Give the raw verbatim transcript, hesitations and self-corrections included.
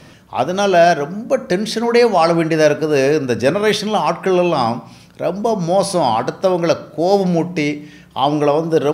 அதனால் ரொம்ப டென்ஷனோடே வாழ வேண்டியதாக இருக்குது. இந்த ஜெனரேஷனில் ஆட்கள் எல்லாம் ரொம்ப மோசம். அடுத்தவங்களை கோபம் மூட்டி அவங்கள வந்து